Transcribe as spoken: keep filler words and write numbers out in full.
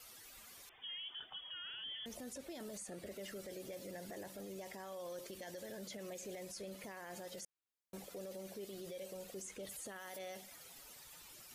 Nel senso, poi a me è sempre piaciuta l'idea di una bella famiglia caotica, dove non c'è mai silenzio in casa, c'è qualcuno con cui ridere, con cui scherzare.